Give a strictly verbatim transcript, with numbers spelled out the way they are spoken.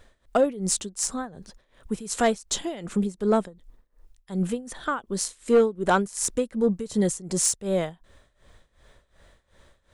Odin stood silent, with his face turned from his beloved, and Ving's heart was filled with unspeakable bitterness and despair.